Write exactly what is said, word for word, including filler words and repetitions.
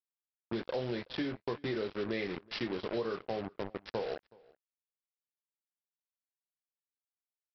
With only two torpedoes remaining, she was ordered home from patrol.